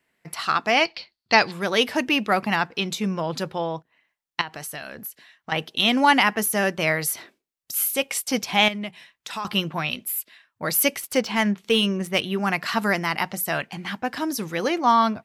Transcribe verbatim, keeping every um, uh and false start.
topic that really could be broken up into multiple episodes. Like in one episode, there's six to ten talking points or six to ten things that you want to cover in that episode. And that becomes really long,